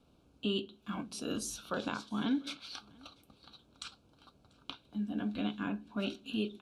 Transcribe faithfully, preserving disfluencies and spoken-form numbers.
eight ounces for that one. And then I'm going to add zero point eight